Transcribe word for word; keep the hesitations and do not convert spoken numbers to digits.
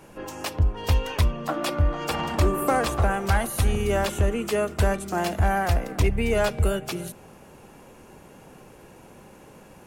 The first time I see her, shawty just catch my eye. Baby, I got this